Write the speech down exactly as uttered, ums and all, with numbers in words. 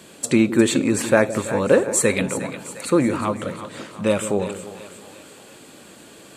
First equation is factor for a second one. So you have to write. Therefore,